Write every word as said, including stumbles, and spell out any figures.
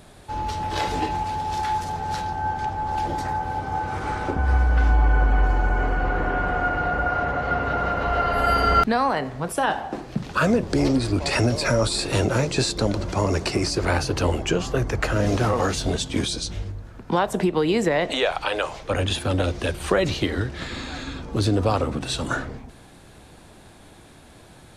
Nolan, what's up? I'm at Bailey's lieutenant's house, and I just stumbled upon a case of acetone, just like the kind our arsonist uses. Lots of people use it. Yeah, I know, but I just found out that Fred here was in Nevada over the summer.